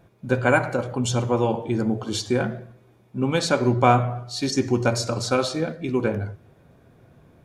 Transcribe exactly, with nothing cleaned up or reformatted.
De caràcter conservador i democristià, només agrupà sis diputats d'Alsàcia i Lorena.